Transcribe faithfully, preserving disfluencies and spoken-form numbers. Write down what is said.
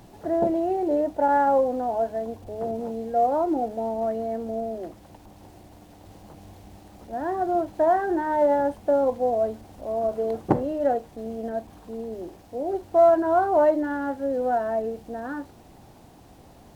Прилили праву ноженьку милому моему. Задушевная с тобой обе сиротиночки, пусть по новой наживают нас